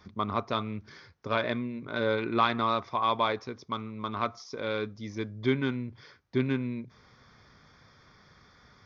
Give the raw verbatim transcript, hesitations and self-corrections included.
Man hat dann drei M Liner verarbeitet, man, man hat äh, diese dünnen, dünnen